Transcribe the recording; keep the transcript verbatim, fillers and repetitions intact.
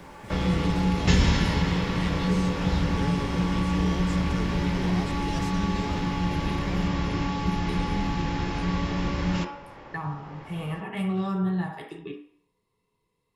Đồng hè nó đang lên nên là phải chuẩn bị